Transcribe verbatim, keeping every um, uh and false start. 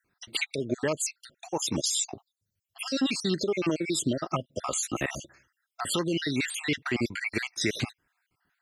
подняться к космосу. Она нехитрая, но весьма опасная, особенно если пренебрегать тем,